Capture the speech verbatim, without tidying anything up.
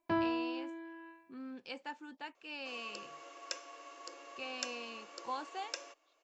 Es, mm, esta fruta que que cocen